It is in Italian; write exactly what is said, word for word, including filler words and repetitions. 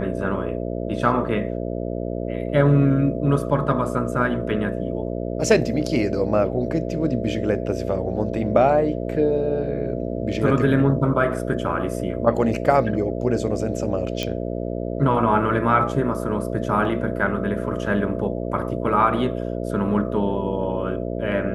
organizzano e diciamo che è un, uno sport abbastanza impegnativo. Ma senti, mi chiedo, ma con che tipo di bicicletta si fa? Con mountain bike? Biciclette... Sono delle mountain bike speciali, sì. Ma con il cambio oppure sono senza marce? No, no, hanno le marce, ma sono speciali perché hanno delle forcelle un po' particolari, sono molto... Eh,